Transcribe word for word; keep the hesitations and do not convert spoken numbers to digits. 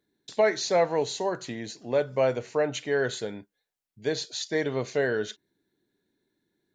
Despite several sorties led by the French garrison, this state of affairs